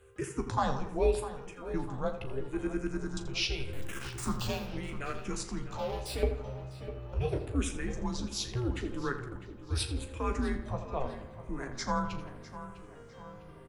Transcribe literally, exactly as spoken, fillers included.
If the pilot was the material director of the machine, for can we not justly call him? Another personage was its spiritual director. This was Padre Papa, who had charge of